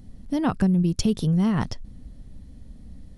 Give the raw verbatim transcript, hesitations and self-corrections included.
They're not going to be taking that.